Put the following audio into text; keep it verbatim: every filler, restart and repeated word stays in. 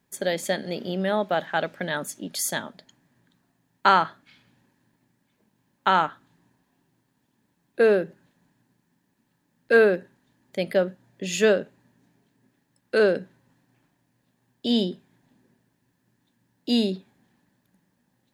that I sent in the email about how to pronounce each sound. A, A, E, E. Think of je, E, I, I.